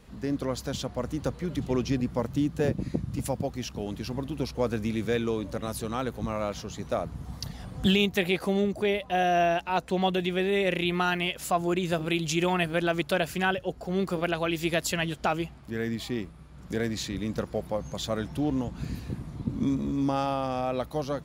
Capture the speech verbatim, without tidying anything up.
Dentro la stessa partita, più tipologie di partite ti fa pochi sconti, soprattutto squadre di livello internazionale come la Real Sociedad. L'Inter che comunque eh, a tuo modo di vedere rimane favorita per il girone, per la vittoria finale o comunque per la qualificazione agli ottavi? Direi di sì, direi di sì. L'Inter può passare il turno, ma la cosa